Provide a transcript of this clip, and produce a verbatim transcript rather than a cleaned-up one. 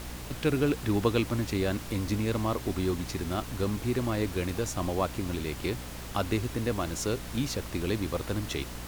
റിയാക്ടറുകൾ രൂപകൽപ്പന ചെയ്യാൻ എഞ്ചിനീയർമാർ ഉപയോഗിച്ചിരുന്ന ഗംഭീരമായ ഗണിത സമവാക്യങ്ങളിലേക്ക് അദ്ദേഹത്തിന്റെ മനസ്സ് ഈ ശക്തികളെ വിവർത്തനം ചെയ്തു.